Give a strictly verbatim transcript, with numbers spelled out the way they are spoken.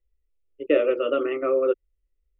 ठीक है, अगर ज़्यादा महंगा होगा तो